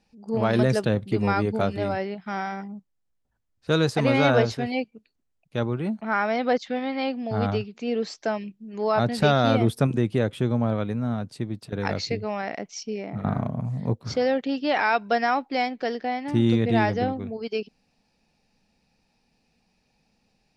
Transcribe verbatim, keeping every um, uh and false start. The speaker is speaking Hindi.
घूम वायलेंस मतलब टाइप की मूवी दिमाग है घूमने काफ़ी। वाली, हाँ। चलो इससे अरे मैंने मज़ा आया बचपन फिर। में एक, क्या बोल रही है? हाँ मैंने बचपन में ना एक मूवी हाँ। देखी थी, रुस्तम। वो आपने देखी अच्छा है? रुस्तम देखी, अक्षय कुमार वाली ना, अच्छी पिक्चर है अक्षय काफ़ी। कुमार अच्छी है, हाँ। हाँ ओके। चलो ठीक है, आप बनाओ प्लान कल का, है ना, तो ठीक है फिर ठीक आ है जाओ बिल्कुल। मूवी देख।